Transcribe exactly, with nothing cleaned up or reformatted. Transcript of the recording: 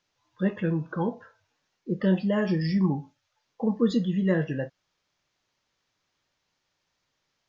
Brecklenkamp est un village jumeau, composé du village de La